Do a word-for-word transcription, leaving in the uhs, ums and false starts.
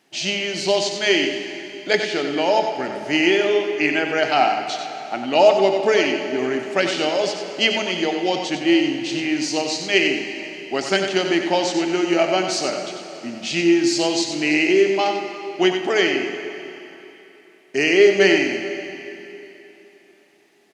Jesus' name, let your love prevail in every heart. And Lord, we pray you refresh us even in your word today in Jesus' name. We thank you because we know you have answered. In Jesus' name we pray. Amen.